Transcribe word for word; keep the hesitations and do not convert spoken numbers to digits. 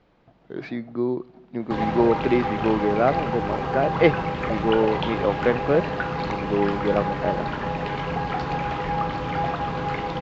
If you go, you go, we go after this, we go Geylang, go makan. Eh, we go meet your friend first, then go Geylang makan lah.